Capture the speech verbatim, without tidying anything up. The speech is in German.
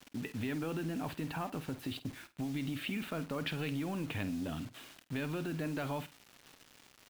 Wer würde denn auf den Tatort verzichten, wo wir die Vielfalt deutscher Regionen kennenlernen? Wer würde denn darauf